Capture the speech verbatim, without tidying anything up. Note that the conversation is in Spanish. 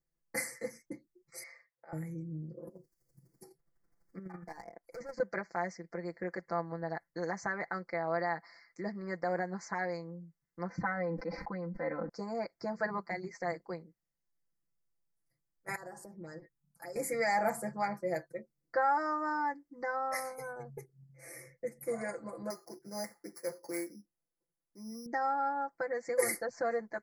Ay, no. Mm, Vaya, eso es súper fácil porque creo que todo el mundo la, la sabe, aunque ahora los niños de ahora no saben, no saben qué es Queen, pero ¿quién, es- quién fue el vocalista de Queen? Me agarraste mal. Ahí sí me agarraste mal, fíjate. ¿Cómo no? Es que yo no, no, no escucho Queen. No, pero si es un tesoro en tu